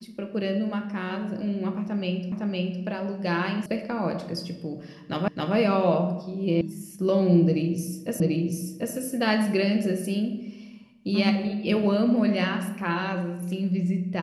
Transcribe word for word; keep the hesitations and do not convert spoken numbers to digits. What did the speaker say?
procurando uma casa, um apartamento, apartamento para alugar em super caóticas, tipo Nova, Nova York, Londres, essas cidades grandes assim. E aí eu amo olhar as casas, assim, visitar